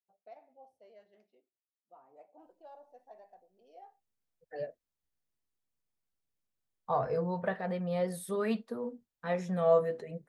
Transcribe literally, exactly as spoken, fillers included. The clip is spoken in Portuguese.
pego você e a gente vai. Aí, quando, que hora você sai da academia? Olha, ó, eu vou pra academia às oito, às nove eu tô em